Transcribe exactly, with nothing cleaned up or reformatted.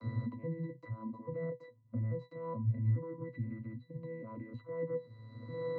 Uh, candidate Tom Corbett. My name's Tom, and you're repeated in the audio scribe.